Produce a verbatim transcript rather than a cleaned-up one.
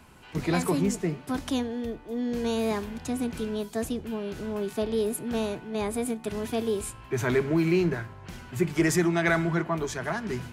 ¿Por qué la escogiste? Porque me da muchos sentimientos y muy, muy feliz, me, me hace sentir muy feliz. Te sale muy linda. Dice que quiere ser una gran mujer cuando sea grande.